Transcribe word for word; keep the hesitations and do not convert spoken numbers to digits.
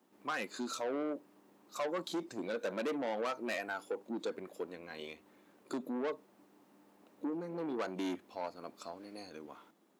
ไม่คือเขาเขาก็คิดถึงแต่ไม่ได้มองว่าในอนาคตกูจะเป็นคนยังไงคือกูว่ากูแม่งไม่มีวันดีพอสำหรับเขาแน่ๆเลยว่ะ